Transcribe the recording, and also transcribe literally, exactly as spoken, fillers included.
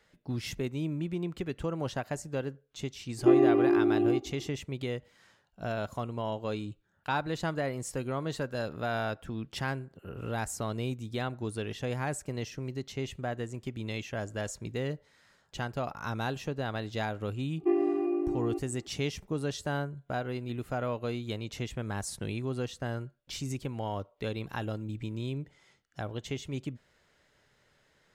گوش بدیم میبینیم که به طور مشخصی داره چه چیزهایی درباره عملهای چشش میگه خانم آقایی. قبلش هم در اینستاگرامش و تو چند رسانه دیگه هم گزارش‌هایی هست که نشون میده چشم بعد از اینکه بیناییش رو از دست میده چند تا عمل شده، عمل جراحی، پروتز چشم گذاشتن برای نیلوفر آقایی، یعنی چشم مصنوعی گذاشتن. چیزی که ما داریم الان میبینیم در واقع چشمیه که